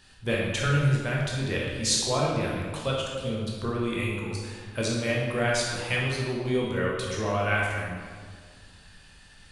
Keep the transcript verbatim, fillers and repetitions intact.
Then, turning his back to the dead, he squatted down and clutched Clune's burly ankles as a man grasps the handles of a wheelbarrow to draw it after him.